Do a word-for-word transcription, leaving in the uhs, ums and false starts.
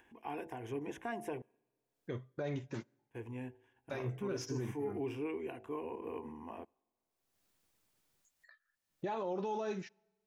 ale także o mieszkańcach. Yok, ben gittim. Pewnie ben turystów użył jako... Um... Ya orada olay